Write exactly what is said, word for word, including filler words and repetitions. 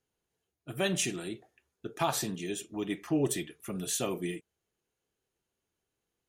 Eventually, the passengers were deported from the Soviet Union.